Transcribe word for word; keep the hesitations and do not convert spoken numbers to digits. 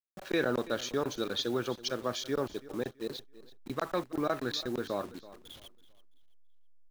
fer anotacions de les seues observacions de cometes i va calcular les seues òrbites.